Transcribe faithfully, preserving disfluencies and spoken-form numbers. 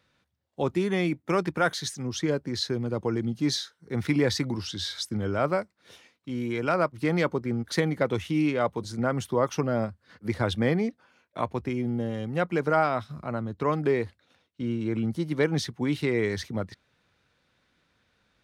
ότι είναι η πρώτη πράξη στην ουσία της μεταπολεμικής εμφύλιας σύγκρουσης στην Ελλάδα. Η Ελλάδα βγαίνει από την ξένη κατοχή, από τις δυνάμεις του άξονα διχασμένη. Από την μια πλευρά αναμετρώνται η ελληνική κυβέρνηση που είχε σχηματιστεί